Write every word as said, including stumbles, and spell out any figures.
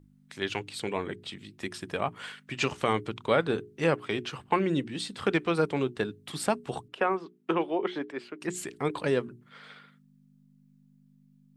les gens qui sont dans l'activité, et cetera. Puis tu refais un peu de quad et après tu reprends le minibus, il te redépose à ton hôtel. Tout ça pour quinze euros. J'étais choqué, c'est incroyable.